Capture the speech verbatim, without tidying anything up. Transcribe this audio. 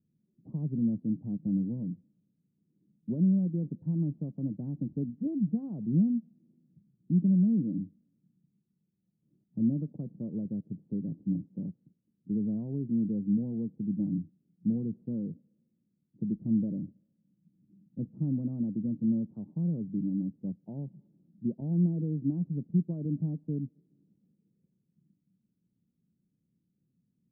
positive enough impact on the world? When will I be able to pat myself on the back and say, good job, Ian? You've been amazing. I never quite felt like I could say that to myself because I always knew there was more work to be done, more to serve, to become better. As time went on, I began to notice how hard I was being on myself. All the all-nighters, masses of people I'd impacted,